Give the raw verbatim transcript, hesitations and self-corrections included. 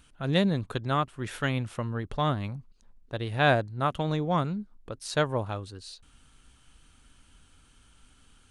Olenin could not refrain from replying that he had not only one, but several houses.